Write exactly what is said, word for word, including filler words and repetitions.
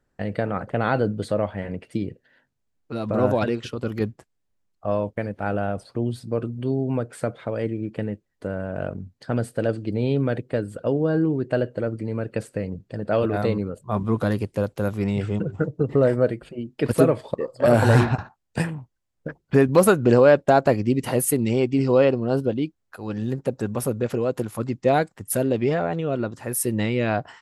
يعني كان كان عدد بصراحة يعني كتير. لا برافو عليك، فخدت، شاطر جدا. اه كانت على فلوس برضو، مكسب حوالي كانت آه، خمس تلاف جنيه مركز أول، وتلات تلاف جنيه مركز تاني، كانت أول يا وتاني بس. مبروك عليك ال تلات آلاف جنيه فين. الله يبارك فيك، بت... اتصرف خلاص بقى في العيد. بتتبسط بالهواية بتاعتك دي؟ بتحس ان هي دي الهواية المناسبة ليك واللي انت بتتبسط بيها في الوقت الفاضي بتاعك تتسلى بيها يعني، ولا بتحس ان هي